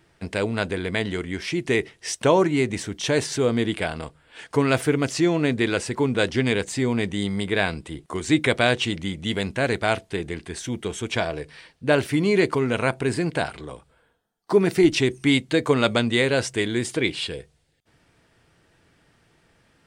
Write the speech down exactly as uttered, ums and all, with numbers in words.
una delle meglio riuscite storie di successo americano, con l'affermazione della seconda generazione di immigranti, così capaci di diventare parte del tessuto sociale, dal finire col rappresentarlo, come fece Pitt con la bandiera a stelle e strisce.